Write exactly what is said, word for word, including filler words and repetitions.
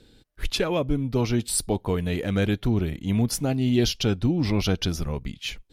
Chciałabym dożyć spokojnej emerytury i móc na niej jeszcze dużo rzeczy zrobić.